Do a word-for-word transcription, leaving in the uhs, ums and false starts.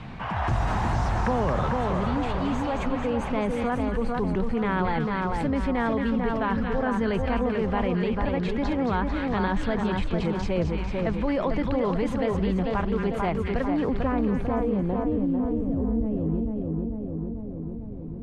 Zlínští Slač hokejisté slaví postup do finále. V semifinálových bitvách porazili Karlovy Vary nejprve čtyři nula a následně čtyři tři. V boji o titul vyzve Zlín Pardubice. První utkání série